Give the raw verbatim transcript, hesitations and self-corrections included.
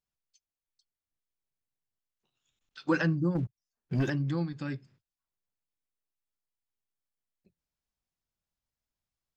والاندومي، الاندومي طيب.